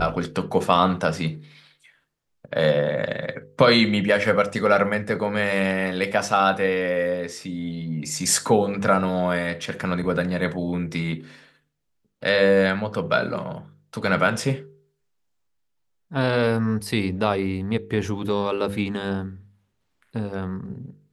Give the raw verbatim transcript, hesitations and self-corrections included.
ha quel tocco fantasy. Eh, poi mi piace particolarmente come le casate si, si scontrano e cercano di guadagnare punti. È molto bello. Tu che ne pensi? Ehm, sì, dai, mi è piaciuto alla fine. Ehm,